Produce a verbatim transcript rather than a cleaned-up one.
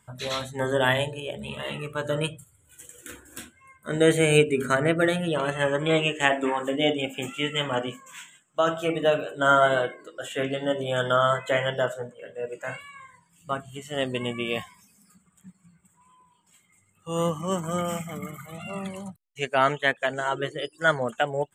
अब यहाँ से नज़र आएंगे या नहीं आएंगे पता नहीं, अंदर से ही दिखाने पड़ेंगे, यहाँ से नज़र नहीं आएंगे। खैर दो अंडे दे दिए फिंचीज़ ने हमारी, बाकी अभी तक ना ऑस्ट्रेलियन ने दिया ना चाइना डफ ने दिया अभी तक, बाकी किसी ने भी नहीं दिया। हो हो हो हो हो ये काम चेक करना, अब इसे इतना मोटा मुँह